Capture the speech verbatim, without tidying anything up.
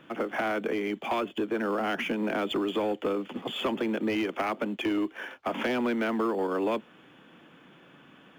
have had a positive interaction as a result of something that may have happened to a family member or a loved